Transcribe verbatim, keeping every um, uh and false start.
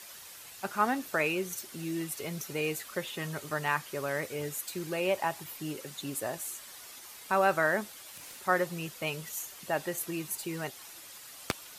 A common phrase used in today's Christian vernacular is to lay it at the feet of Jesus. However, part of me thinks that this leads to an